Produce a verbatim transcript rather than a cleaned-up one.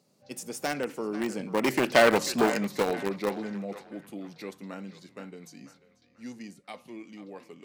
It's the standard for a reason, but if you're tired of slow installs or juggling multiple tools just to manage dependencies, U V is absolutely worth a look.